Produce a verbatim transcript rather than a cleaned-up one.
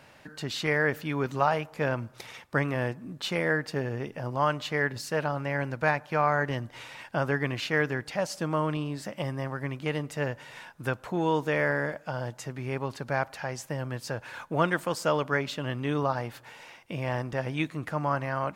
to share. If you would like, um, bring a chair to a lawn chair to sit on there in the backyard, and uh, they're going to share their testimonies, and then we're going to get into the pool there uh, to be able to baptize them. It's a wonderful celebration, a new life, and uh, you can come on out